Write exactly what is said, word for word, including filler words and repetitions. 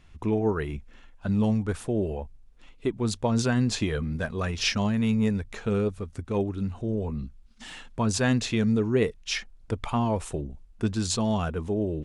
glory, and long before, it was Byzantium that lay shining in the curve of the Golden Horn. Byzantium the rich, the powerful, the desired of all.